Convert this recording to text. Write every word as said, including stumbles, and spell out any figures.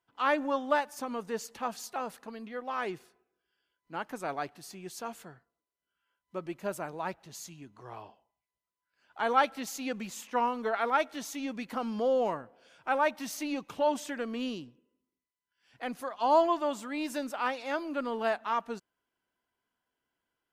I will let some of this tough stuff come into your life. Not because I like to see you suffer, but because I like to see you grow. I like to see you be stronger. I like to see you become more. I like to see you closer to me. And for all of those reasons, I am going to let opposition